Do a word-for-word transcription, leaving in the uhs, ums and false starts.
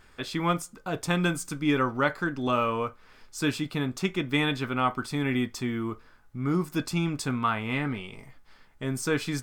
She wants attendance to be at a record low so she can take advantage of an opportunity to move the team to Miami. And so she's